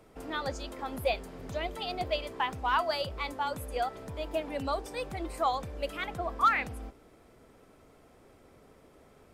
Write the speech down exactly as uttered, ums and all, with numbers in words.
Technology comes in. Jointly innovated by Huawei and Baosteel, they can remotely control mechanical arms